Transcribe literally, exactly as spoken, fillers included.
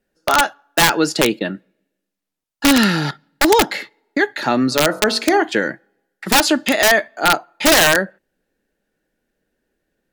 but that was taken. Oh, look! Here comes our first character. Professor Pear, uh, Pear